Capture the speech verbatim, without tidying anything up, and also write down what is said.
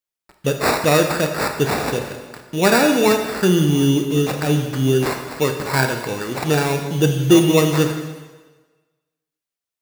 but Star Trek specific. What I want from you is ideas for categories. Now, the big ones of